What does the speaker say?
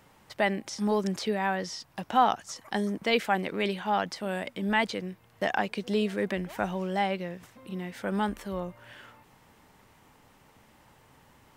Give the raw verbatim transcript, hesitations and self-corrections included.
spent more than two hours apart, and they find it really hard to imagine that I could leave Ruben for a whole leg of, you know, for a month or